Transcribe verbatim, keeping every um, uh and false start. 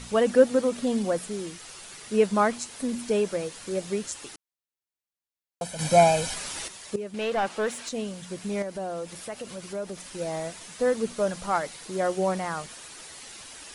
What a good little king was he! We have marched since daybreak, we have reached the awesome day. We have made our first change with Mirabeau, the second with Robespierre, the third with Bonaparte. We are worn out.